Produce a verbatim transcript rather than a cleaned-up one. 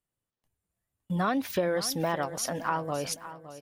Non-ferrous metals and alloys